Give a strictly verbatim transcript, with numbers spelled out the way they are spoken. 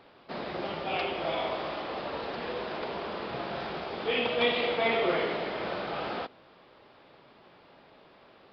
Basic paper.